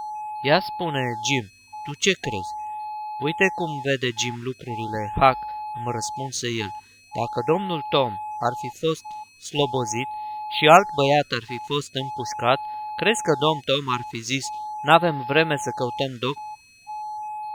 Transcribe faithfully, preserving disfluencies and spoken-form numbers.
Ia spune, Jim, tu ce crezi? Uite cum vede Jim lucrurile, Huck, îmi răspunse el. Dacă domnul Tom ar fi fost slobozit și alt băiat ar fi fost împușcat, crezi că domn Tom ar fi zis, n-avem vreme să căutăm doc?